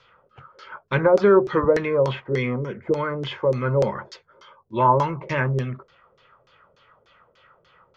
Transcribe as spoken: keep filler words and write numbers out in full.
Another perennial stream joins from the north, Long Canyon Creek.